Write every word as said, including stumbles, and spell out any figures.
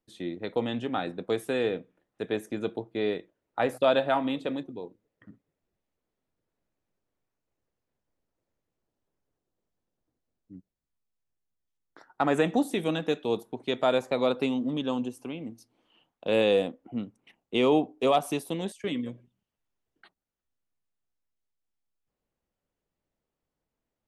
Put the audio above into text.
assistir. Recomendo demais. Depois você, você pesquisa porque a história realmente é muito boa. Ah, mas é impossível, né, ter todos, porque parece que agora tem um, um milhão de streamings. É, eu, eu assisto no streaming.